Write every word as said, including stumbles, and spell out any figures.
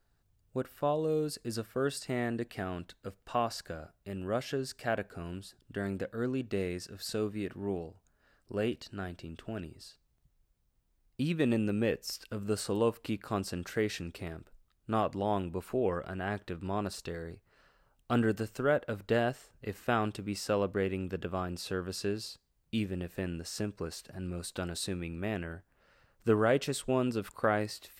What follows is a first-hand account of Pascha in Russia's catacombs during the early days of Soviet rule, late nineteen twenties. Even in the midst of the Solovki concentration camp, not long before an active monastery, under the threat of death if found to be celebrating the divine services, even if in the simplest and most unassuming manner, the righteous ones of Christ